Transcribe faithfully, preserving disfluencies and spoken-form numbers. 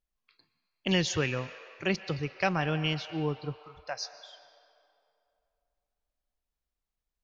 En el suelo, restos de camarones u otros crustáceos.